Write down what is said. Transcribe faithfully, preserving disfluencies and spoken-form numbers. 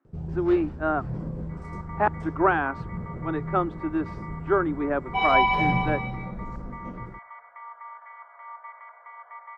that we uh, have to grasp when it comes to this journey we have with Christ is that